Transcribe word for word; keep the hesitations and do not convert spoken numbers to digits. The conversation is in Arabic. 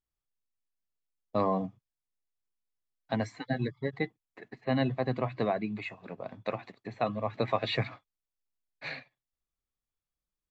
اه، انا السنة اللي فاتت السنة اللي فاتت رحت بعديك بشهر بقى، انت رحت في تسعة انا رحت في عشرة.